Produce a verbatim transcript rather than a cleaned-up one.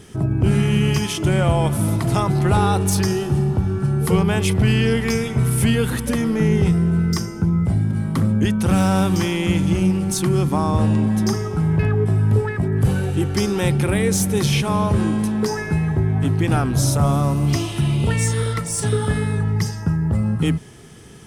Ich steh auf am Platz, vor mein Spiegel fürchte ich mich. Ich dreh mich hin zur Wand. Ich bin mein größtes Schand. Ich bin am Sand. Ich